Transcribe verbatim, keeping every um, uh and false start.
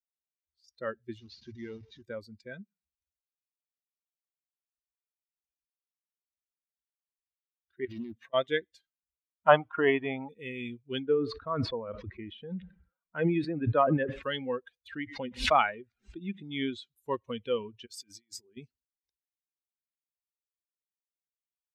Start Visual Studio two thousand ten. Create a new project. I'm creating a Windows console application. I'm using the dot net Framework three point five, but you can use four point oh just as easily.